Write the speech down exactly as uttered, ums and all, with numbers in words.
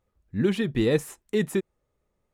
le G P S, et cetera.